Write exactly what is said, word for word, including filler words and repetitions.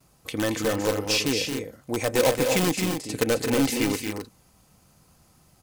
documentary on Robert Scheer. We had the opportunity to conduct an interview with